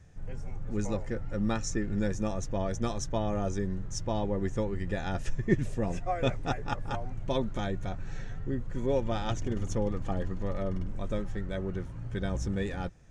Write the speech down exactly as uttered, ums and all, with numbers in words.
was like a, a massive. No, it's not a spa. It's not a spa as in spa where we thought we could get our food from. Toilet paper from. Bog paper. We thought about asking him for toilet paper, but um, I don't think they would have been able to meet our